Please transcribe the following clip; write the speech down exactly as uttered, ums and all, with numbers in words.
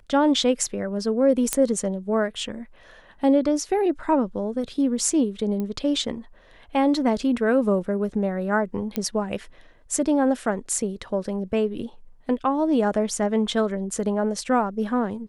John Shakespeare was a worthy citizen of Warwickshire, and it is very probable that he received an invitation, and that he drove over with Mary Arden, his wife, sitting on the front seat holding the baby, and all the other seven children sitting on the straw behind.